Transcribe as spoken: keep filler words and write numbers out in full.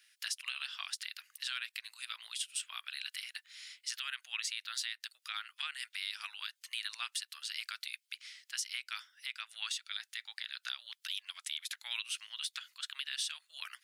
tästä tulee olemaan haasteita. Ja se on ehkä niin kuin hyvä muistutus vaan välillä tehdä. Ja se toinen puoli siitä on se, että kukaan vanhempi ei halua, että niiden lapset on se eka tyyppi, tai se eka, eka vuosi, joka lähtee kokeilemaan jotain uutta innovatiivista koulutusmuutosta, koska mitä jos se on huono?